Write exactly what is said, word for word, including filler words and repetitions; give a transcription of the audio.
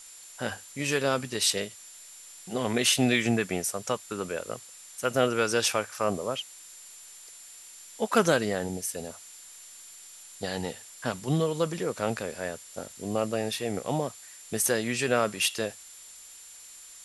Heh, Yücel abi de şey. Normal işinde gücünde bir insan. Tatlı da bir adam. Zaten arada biraz yaş farkı falan da var. O kadar yani mesela. Yani ha bunlar olabiliyor kanka hayatta. Bunlardan yana şey mi? Ama mesela Yücel abi işte